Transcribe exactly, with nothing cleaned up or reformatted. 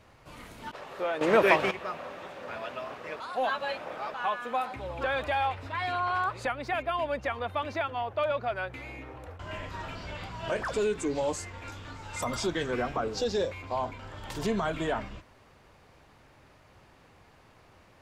对，你没有放。第一棒买完了，第二棒。好，出发，加油加油加油！想一下，刚刚我们讲的方向哦，都有可能。哎，这是主谋赏识给你的两百元，谢谢。好，已经买两。